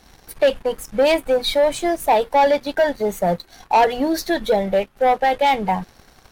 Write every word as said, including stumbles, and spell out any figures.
Techniques based in social psychological research are used to generate propaganda.